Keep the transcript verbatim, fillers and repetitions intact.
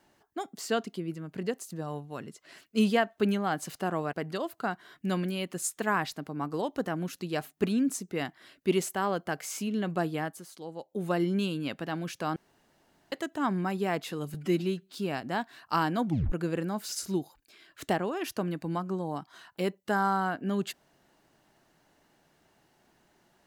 Ну, все-таки, видимо, придется тебя уволить. И я поняла, со второго поддевка, но мне это страшно помогло, потому что я, в принципе, перестала так сильно бояться слова увольнение, потому что это там маячило вдалеке, да, а оно было проговорено вслух. Второе, что мне помогло, это научиться